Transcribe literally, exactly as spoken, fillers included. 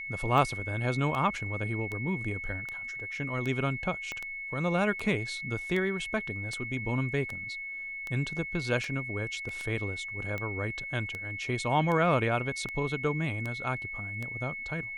The philosopher, then, has no option whether he will remove the apparent contradiction or leave it untouched, for in the latter case the theory respecting this would be bonum vacans, into the possession of which the fatalist would have a right to enter and chase all morality out of its supposed domain as occupying it without title.